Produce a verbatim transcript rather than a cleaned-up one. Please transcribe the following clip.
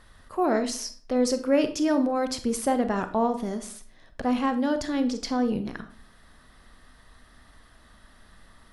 Of course, there is a great deal more to be said about all this, but I have no time to tell you now.